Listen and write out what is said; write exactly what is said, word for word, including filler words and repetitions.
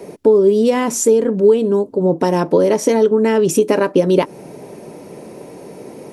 podría ser bueno como para poder hacer alguna visita rápida? Mira,